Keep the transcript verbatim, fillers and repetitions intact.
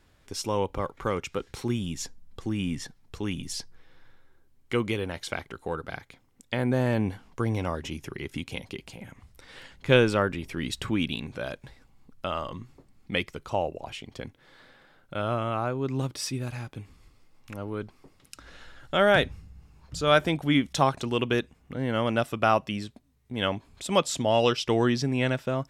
the slow approach, but please, please, please go get an X Factor quarterback. And then bring in R G three if you can't get Cam. Because R G three is tweeting that um, make the call, Washington. Uh, I would love to see that happen. I would. All right. So I think we've talked a little bit, you know, enough about these, you know, somewhat smaller stories in the N F L.